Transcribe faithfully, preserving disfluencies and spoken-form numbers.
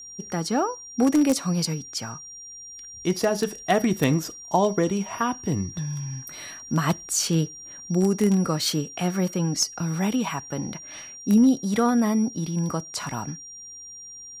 있다죠? 모든 게 정해져 있죠. It's as if everything's already happened. 음, 마치 모든 것이 everything's already happened. 이미 일어난 일인 것처럼.